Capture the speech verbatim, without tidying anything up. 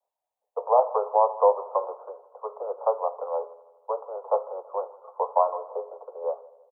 The blackbird watched over from the tree, twisting its head left and right, blinking and testing its wings before finally taking to the air.